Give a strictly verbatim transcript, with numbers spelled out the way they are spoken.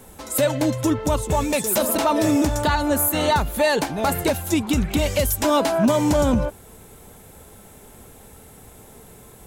C'est où pour le prendre soit mec, ça c'est pas mon nous caresser avec parce que figil gen estamp maman.